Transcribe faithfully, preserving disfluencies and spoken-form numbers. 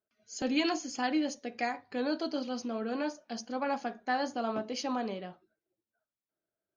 Seria necessari destacar que no totes les neurones es troben afectades de la mateixa manera.